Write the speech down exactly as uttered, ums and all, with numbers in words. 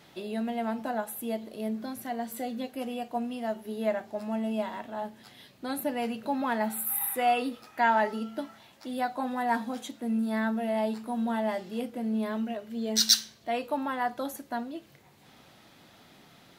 y yo me levanto a las siete y entonces a las seis ya quería comida, viera cómo le había agarrado. Entonces le di como a las seis cabalito y ya como a las ocho tenía hambre, de ahí como a las diez tenía hambre, bien, de ahí como a las doce también.